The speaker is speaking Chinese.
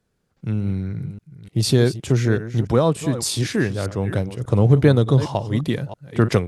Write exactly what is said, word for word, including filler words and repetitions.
嗯，一些就是你不要去歧视人家这种感觉，可能会变得更好一点，就是整